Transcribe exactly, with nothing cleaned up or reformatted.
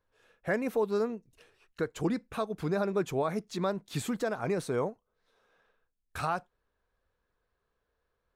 헨리 포드는 그러니까 조립하고 분해하는 걸 좋아했지만 기술자는 아니었어요. 가